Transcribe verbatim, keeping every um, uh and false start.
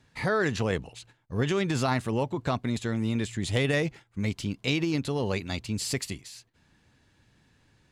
Heritage labels, originally designed for local companies during the industry's heyday from eighteen eighty until the late nineteen sixties.